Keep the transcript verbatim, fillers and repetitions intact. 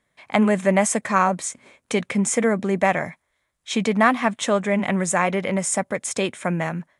and with Vanessa Cobbs, did considerably better. She did not have children and resided in a separate state from them,